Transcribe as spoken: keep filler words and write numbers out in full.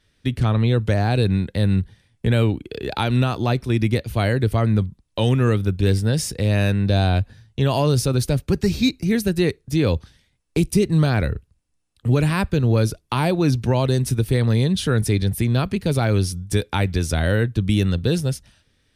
economy are bad, and and you know, I'm not likely to get fired if I'm the owner of the business, and uh, you know, all this other stuff. But the he, here's the de- deal: it didn't matter. What happened was I was brought into the family insurance agency not because I was de- I desired to be in the business.